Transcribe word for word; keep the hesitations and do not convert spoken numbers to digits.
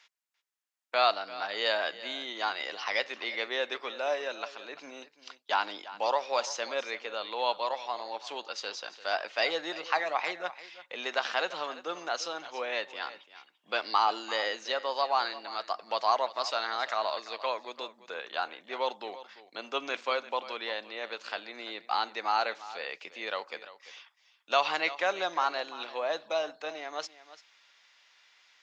فعلًا، ما هي دي يعني الحاجات الإيجابية دي كلّها هي اللي خلّتني يعني باروح واستمر كده، اللي هو باروح وأنا مبسوط أساسًا، ف فهي دي الحاجة الوحيدة اللي دخّلتها من ضمن أساسًا هواياتي يعني، ب مع الزيادة طبعًا إن بت باتعرّف مثلًا هناك على أصدقاء جُدد، يعني دي برضه من ضمن الفوايد برضه ليها، إن هي بتخلّيني يبقى عندي معارف كتيرة وكده. لو هنتكلم عن الهوايات بقى التانية مثلًا